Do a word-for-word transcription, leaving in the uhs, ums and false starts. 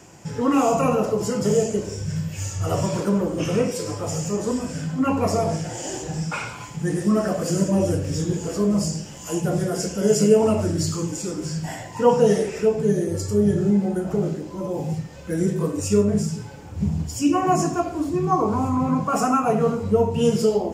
Una otra de las condiciones sería que, a la por ejemplo, en Monterrey, pues en la plaza de toros, una, una plaza de una capacidad de más de quince mil personas, ahí también aceptaría, sería una de mis condiciones. Creo que, creo que estoy en un momento en el que puedo pedir condiciones. Si no lo acepta, pues ni modo, no, no, no pasa nada. Yo, yo pienso